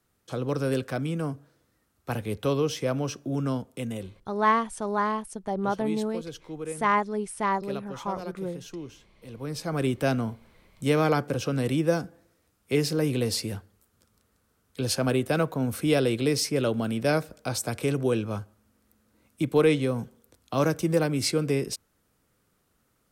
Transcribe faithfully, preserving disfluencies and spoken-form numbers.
al borde del camino, para que todos seamos uno en él. Alas, alas, if thy mother knew it, sadly, sadly, que la posada a la que Jesús, el buen samaritano, lleva a la persona herida es la Iglesia. El samaritano confía a la Iglesia y a la humanidad hasta que Él vuelva. Y por ello, ahora tiene la misión de